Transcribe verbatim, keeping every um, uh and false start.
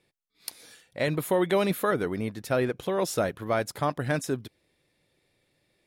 And before we go any further, we need to tell you that Pluralsight provides comprehensive